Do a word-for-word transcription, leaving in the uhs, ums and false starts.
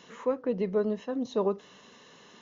fois que des bonnes femmes se retrouvent.